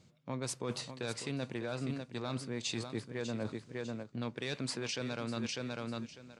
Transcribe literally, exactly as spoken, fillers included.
О Господь, Ты так сильно привязан к делам Своих чистых, преданных, но при этом совершенно равнодушен.